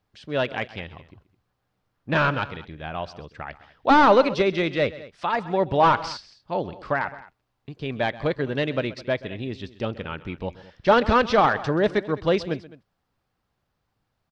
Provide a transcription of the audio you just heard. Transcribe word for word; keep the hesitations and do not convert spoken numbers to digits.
Just be like, I can't help you. Nah, I'm not going to do that. I'll still try. Wow, look at J J J. Five more blocks. Holy crap. He came back quicker than anybody expected, and he is just dunking on people. John Conchar, terrific replacement